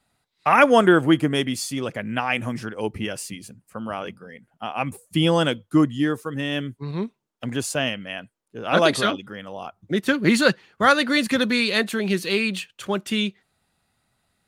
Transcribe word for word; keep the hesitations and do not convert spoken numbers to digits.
I wonder if we could maybe see like a nine hundred O P S season from Riley Green. Uh, I'm feeling a good year from him. Mm-hmm. I'm just saying, man. I, I like so. Riley Green a lot. Me too. He's a Riley Green's going to be entering his age twenty